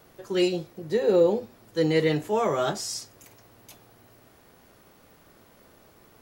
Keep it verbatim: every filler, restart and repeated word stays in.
do the knitting for us.